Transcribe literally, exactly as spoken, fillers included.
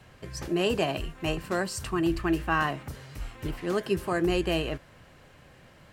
It's May Day, May first, twenty twenty-five. And if you're looking for a May Day